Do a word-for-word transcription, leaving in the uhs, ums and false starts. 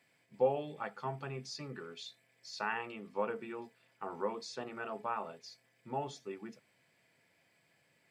Ball accompanied singers, sang in vaudeville and wrote sentimental ballads, mostly with